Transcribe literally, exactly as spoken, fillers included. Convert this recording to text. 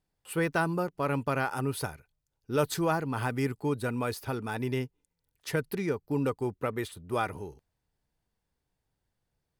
श्वेताम्बर परम्पराअनुसार लछुआर महावीरको जन्मस्थल मानिने क्षत्रिय कुण्डको प्रवेशद्वार हो।